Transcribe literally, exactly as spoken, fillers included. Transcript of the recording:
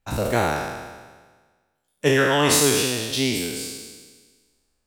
of God. And your only solution is Jesus.